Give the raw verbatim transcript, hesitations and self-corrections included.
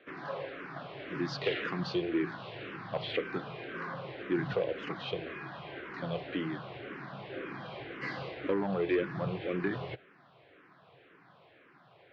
This cat comes in with obstructed urethral obstruction, cannot pee. How long already? One, one day?